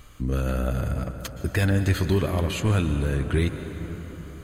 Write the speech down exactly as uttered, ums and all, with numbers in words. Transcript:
كان عندي فضول أعرف شو هالجريت